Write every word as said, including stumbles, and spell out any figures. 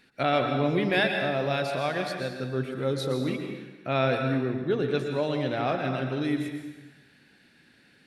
Uh, when we met uh, last August at the Virtuoso Week, uh, you were really just rolling it out, and I believe